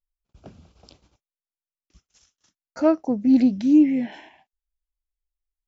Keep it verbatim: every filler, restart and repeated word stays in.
как убили гиви